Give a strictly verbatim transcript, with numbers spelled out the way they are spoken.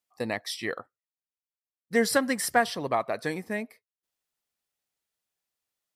the next year. There's something special about that, don't you think?